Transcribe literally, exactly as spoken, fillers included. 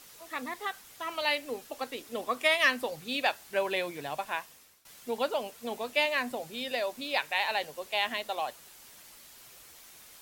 ค่ะถ้าถ้าทำอะไรหนูปกติหนูก็แก้งานส่งพี่แบบเร็วๆอยู่แล้วปะคะหนูก็ส่งหนูก็แก้งานส่งพี่เร็วพี่อยากได้อะไรหนูก็แก้ให้ตลอด